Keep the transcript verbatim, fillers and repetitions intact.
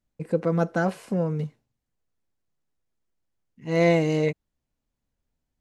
Fica pra matar a fome. É, é.